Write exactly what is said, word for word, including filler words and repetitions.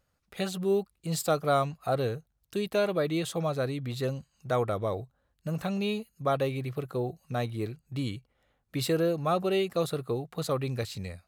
Facebook, Instagram आरो Twitter बायदि समाजारि बिजों दावदाबाव नोंथांनि बादायगिरिफोरखौ नायगिर दि बिसोरो माबोरै गावसोरखौ फोसावदिंगासिनो।